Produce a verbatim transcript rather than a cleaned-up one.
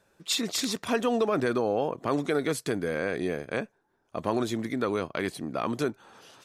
칠십팔 정도만 돼도 방구 깨나 꼈을 텐데, 예. 예? 아, 방구는 지금도 낀다고요? 알겠습니다. 아무튼,